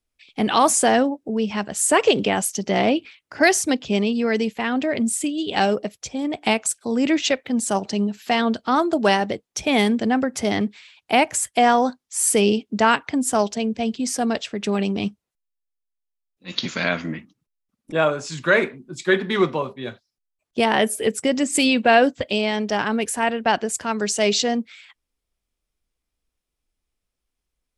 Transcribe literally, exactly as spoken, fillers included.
And also, we have a second guest today, Chris McKinney. You are the founder and C E O of ten X Leadership Consulting, found on the web at ten, the number ten, X L C dot consulting. Thank you so much for joining me. Thank you for having me. Yeah, this is great. It's great to be with both of you. Yeah, it's it's good to see you both, and uh, I'm excited about this conversation.